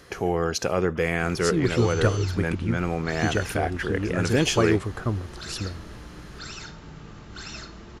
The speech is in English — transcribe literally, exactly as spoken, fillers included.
tours to other bands, or you know, whether it was min Minimal Man or Factory, and eventually overcome with dismay.